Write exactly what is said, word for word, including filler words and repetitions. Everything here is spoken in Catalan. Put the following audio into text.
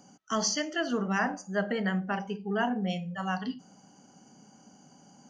Els centres urbans depenen particularment de l'agricultura.